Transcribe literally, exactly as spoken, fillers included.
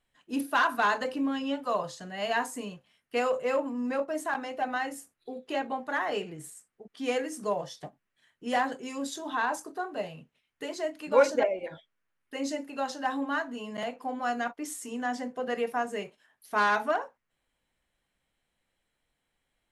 E favada que manhã gosta, né? Assim, que eu, eu, meu pensamento é mais o que é bom para eles, o que eles gostam. E, a, e o churrasco também. Tem gente que gosta. Boa ideia. Da, tem gente que gosta de arrumadinho, né? Como é na piscina, a gente poderia fazer fava,